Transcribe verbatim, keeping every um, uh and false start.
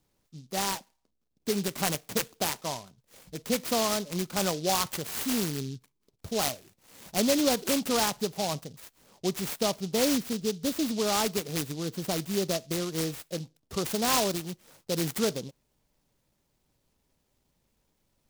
that thing to kind of kick back on. It kicks on, and you kind of watch a scene play. And then you have interactive hauntings, which is stuff that basically, this is where I get hazy, where it's this idea that there is a personality that is driven.